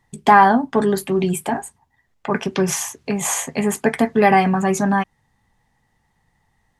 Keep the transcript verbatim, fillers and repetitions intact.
visitado por los turistas, porque pues es, es espectacular, además hay zona